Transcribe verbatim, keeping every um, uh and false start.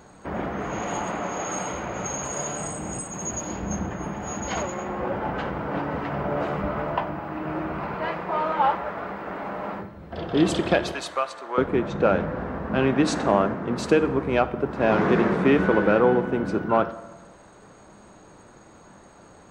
I used to catch this bus to work each day, only this time, instead of looking up at the tower and getting fearful about all the things that might